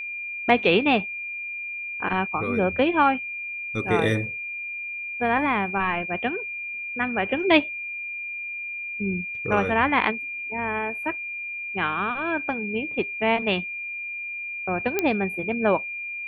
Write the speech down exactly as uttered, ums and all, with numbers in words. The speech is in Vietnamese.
ba chỉ nè, à, khoảng nửa Rồi, ký thôi. ok Rồi, em. sau đó là vài quả trứng, năm quả trứng đi. Ừ. Rồi sau Rồi, đó là anh à, xắt nhỏ từng miếng thịt ra nè. Rồi trứng thì mình sẽ đem luộc.